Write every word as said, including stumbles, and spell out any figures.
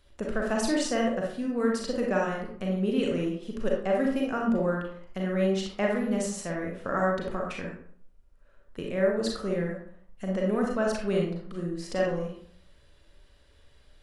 The professor said a few words to the guide, and immediately he put everything on board and arranged every necessary for our departure. The air was clear, and the northwest wind blew steadily.